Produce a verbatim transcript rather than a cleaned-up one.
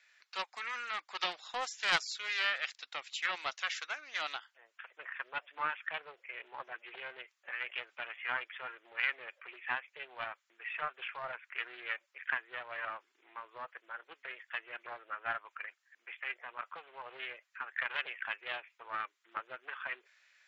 تاکنون کدام خواست از سوی اختطافچی ها مطرح شده یا نه؟ خدمت ما عرض کردم که ما در جریان یکی از بررسی های بسیار مهم پلیس هستیم و بسیار دشوار است که روی این قضیه و یا موضوعات مربوط به این قضیه باز نظر بکنیم. بیشترین تمرکز ما روی حل کردن این قضیه است و مزید میخواهیم